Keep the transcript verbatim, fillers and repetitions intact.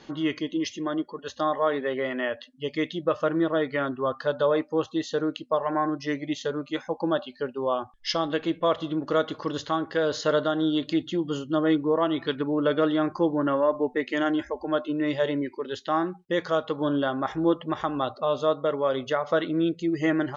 یەکێتی نیشتیمانی کوردستان ڕای دەگەیەنێت. یەکێتی بە فەرمی ڕایگەیاندووە کە داوای پۆستی سەرۆکی پەرلەمان و جێگیری سەرۆکی حکوومەتی کردووە. شاندەکەی پارتی دیموکراتی کوردستان کە سەردانی یەکێتی و بزوتنەوەی گۆڕانی کردبوو لەگەڵ یان کۆبوونەوە بۆ پێکێنانی حکوومەتی نوێی هەرێمی کوردستان پێک هاتبوون لە مەحموود محەممەد، ئازاد بەرواری، جعفەر ئیمینکی و هێمن